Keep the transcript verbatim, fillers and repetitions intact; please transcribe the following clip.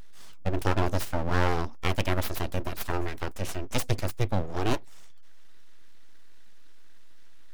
I've been talking about this for a while. I think ever since I did that song I got this in, just because people want it.